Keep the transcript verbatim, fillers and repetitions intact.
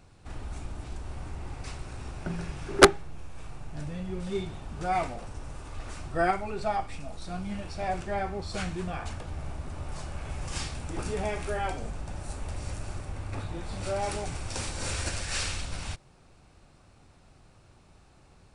And then you'll need gravel. Gravel is optional. Some units have gravel, some do not. If you have gravel, get some gravel.